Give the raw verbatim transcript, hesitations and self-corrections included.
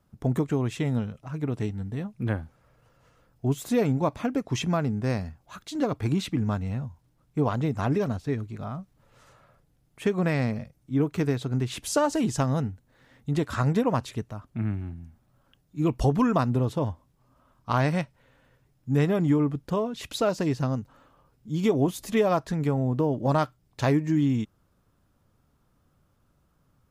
본격적으로 시행을 하기로 돼 있는데요. 네. 오스트리아 인구가 팔백구십만인데 확진자가 백이십일만이에요. 이게 완전히 난리가 났어요, 여기가. 최근에 이렇게 돼서 근데 십사 세 이상은 이제 강제로 맞추겠다. 음. 이걸 법을 만들어서 아예 내년 이월부터 십사 세 이상은 이게 오스트리아 같은 경우도 워낙 자유주의